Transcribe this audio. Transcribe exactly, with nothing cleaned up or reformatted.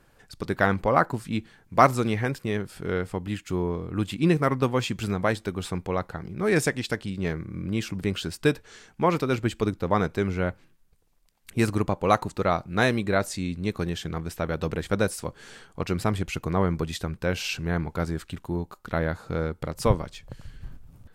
Spotykałem Polaków i bardzo niechętnie w, w obliczu ludzi innych narodowości przyznawali się do tego, że są Polakami. No jest jakiś taki, nie wiem, mniejszy lub większy wstyd. Może to też być podyktowane tym, że jest grupa Polaków, która na emigracji niekoniecznie nam wystawia dobre świadectwo, o czym sam się przekonałem, bo dziś tam też miałem okazję w kilku krajach pracować.